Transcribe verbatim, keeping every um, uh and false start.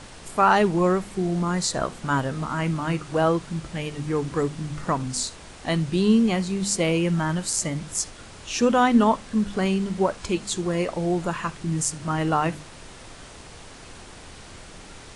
If I were a fool myself, madam, I might well complain of your broken promise, and being, as you say, a man of sense, should I not complain of what takes away all the happiness of my life?